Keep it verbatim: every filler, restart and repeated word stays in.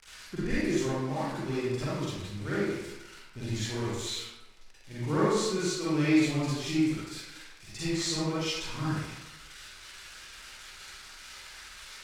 The pig is remarkably intelligent and brave, but he's gross. And grossness delays one's achievement. It takes so much time.